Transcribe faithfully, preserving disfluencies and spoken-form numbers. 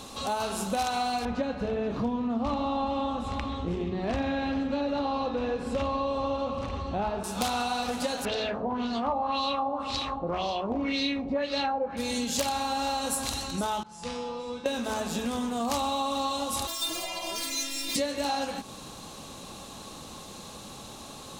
از برکت خونهاست این انقلاب صبح، از برکت خونهاست راهی که در پیش است، مقصود مجنون هاست که در